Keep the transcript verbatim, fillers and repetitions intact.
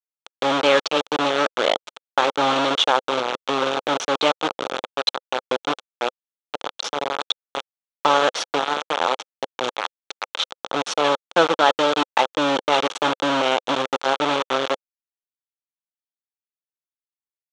and they're taking that risk by going and shopping at you, and so definitely protect everything so our small house and so COVID liability, I think that is something that you know, the governor